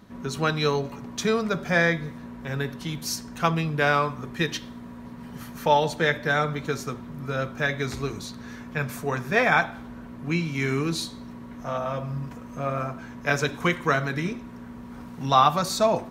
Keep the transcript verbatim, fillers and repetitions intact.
is when you'll tune the peg and it keeps coming down, the pitch falls back down because the, the peg is loose. And for that, we use, um, uh, as a quick remedy, lava soap.